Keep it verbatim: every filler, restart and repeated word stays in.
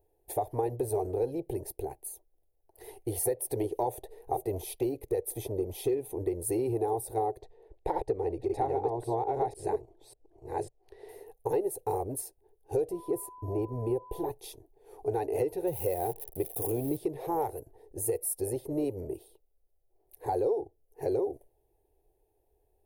Einfach mein besonderer Lieblingsplatz. Ich setzte mich oft auf den Steg, der zwischen dem Schilf und den See hinausragt, packte meine Gitarre aus und sang. Eines Abends hörte ich es neben mir platschen, und ein älterer Herr mit grünlichen Haaren setzte sich neben mich. »Hallo, hallo«,